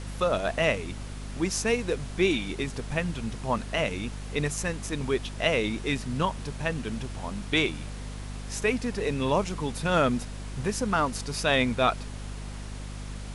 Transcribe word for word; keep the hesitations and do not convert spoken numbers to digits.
for A, we say that B is dependent upon A in a sense in which A is not dependent upon B. Stated in logical terms, this amounts to saying that